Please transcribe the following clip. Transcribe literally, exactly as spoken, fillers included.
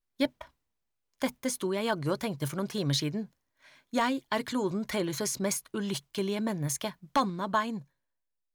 Jepp, dette sto jeg jaggu og tenkte for noen timer siden. Jeg er kloden Taylors mest ulykkelige menneske, banna bein.